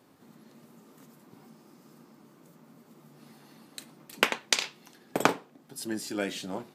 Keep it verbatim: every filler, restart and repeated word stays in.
Put some insulation on.